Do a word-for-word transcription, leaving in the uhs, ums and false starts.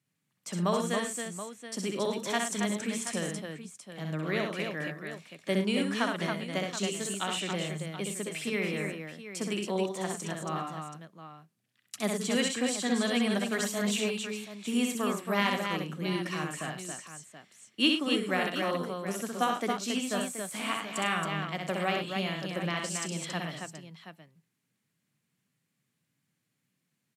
to Moses, to the Old Testament priesthood, and the real kicker, the new covenant that Jesus ushered in is superior to the Old Testament law. As a Jewish Christian living in the first century, these were radically new concepts. Equally radical was the thought that Jesus sat down at the right hand of the Majesty in heaven.